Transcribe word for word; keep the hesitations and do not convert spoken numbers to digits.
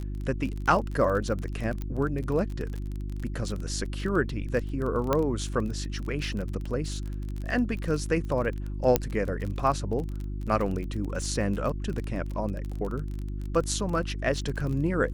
that the outguards of the camp were neglected because of the security that here arose from the situation of the place, and because they thought it altogether impossible not only to ascend up to the camp on that quarter, but so much as to come near it